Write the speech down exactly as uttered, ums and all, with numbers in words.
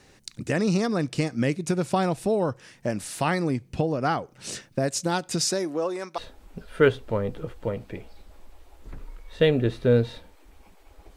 Denny Hamlin can't make it to the Final Four and finally pull it out. That's not to say William... First point of point P. Same distance,